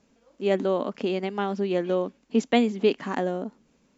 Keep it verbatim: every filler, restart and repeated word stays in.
yellow okay and then mine also yellow his pants is red colour